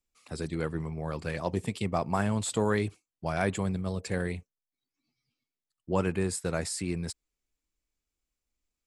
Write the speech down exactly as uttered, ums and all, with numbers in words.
as I do every Memorial Day. I'll be thinking about my own story, why I joined the military, what it is that I see in this